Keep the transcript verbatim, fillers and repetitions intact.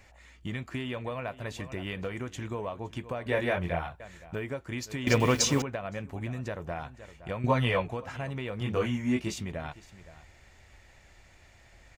이는 그의 영광을 나타내실 때에 너희로 즐거워하고 기뻐하게 하려 함이라. 너희가 그리스도의 이름으로 치욕을 당하면 복 있는 자로다. 영광의 영 곧 하나님의 영이 너희 위에 계심이라.